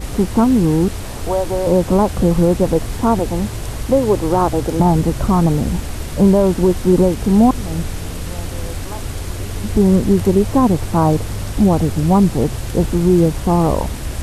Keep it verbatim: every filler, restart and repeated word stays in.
To some routes, where there is likelihood of extravagance, they would rather demand economy. In those which relate to Mormons, where there is likelihood of being easily satisfied, what is wanted is real sorrow.